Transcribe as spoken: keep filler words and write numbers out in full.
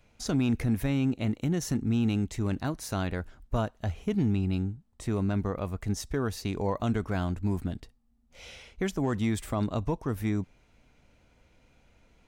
also mean conveying an innocent meaning to an outsider, but a hidden meaning to a member of a conspiracy or underground movement. Here's the word used from a book review.